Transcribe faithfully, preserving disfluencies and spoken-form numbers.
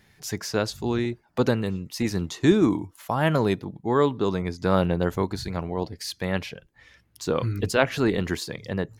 successfully. But then in season two, finally the world building is done and they're focusing on world expansion. So mm. it's actually interesting, and it